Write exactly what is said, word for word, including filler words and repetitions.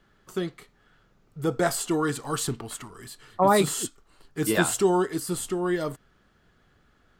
I think the best stories are simple stories. Oh, it's I... The, it's yeah. the story. It's the story of